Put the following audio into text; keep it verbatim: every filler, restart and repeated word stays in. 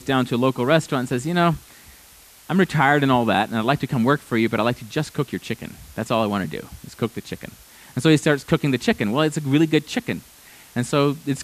down to a local restaurant and says, you know, I'm retired and all that, and I'd like to come work for you, but I'd like to just cook your chicken. That's all I want to do, is cook the chicken. And so he starts cooking the chicken. Well, it's a really good chicken. And so it's